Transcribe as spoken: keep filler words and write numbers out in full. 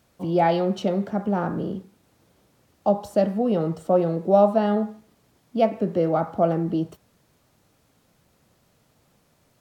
owijają cię kablami. Obserwują twoją głowę, jakby była polem bitwy.